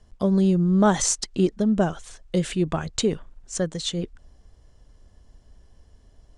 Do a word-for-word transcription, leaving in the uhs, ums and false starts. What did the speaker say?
"Only you must eat them both if you buy two," said the sheep.